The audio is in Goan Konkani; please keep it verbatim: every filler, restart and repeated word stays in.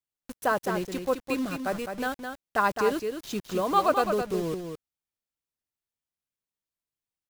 चांचणेची पट्टी म्हाका दितना ताचेरूच शिंकलो मगो तो दोतोर.